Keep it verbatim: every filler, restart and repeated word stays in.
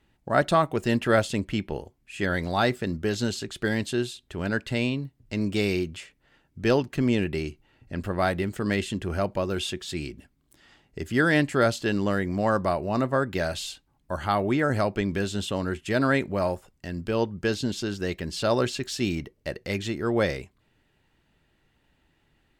where I talk with interesting people, sharing life and business experiences to entertain, engage, build community, and provide information to help others succeed. If you're interested in learning more about one of our guests or how we are helping business owners generate wealth and build businesses they can sell or succeed at Exit Your Way,